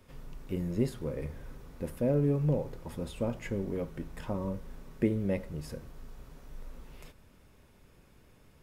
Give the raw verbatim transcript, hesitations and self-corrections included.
In this way, the failure mode of the structure will become bin mechanism.